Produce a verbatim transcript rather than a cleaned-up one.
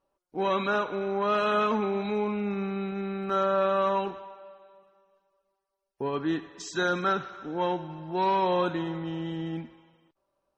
ومأواهم النار وبئس مثوى الظالمين.